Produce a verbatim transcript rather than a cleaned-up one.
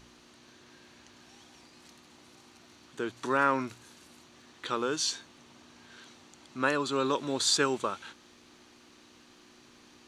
Those brown colours. Males are a lot more silver.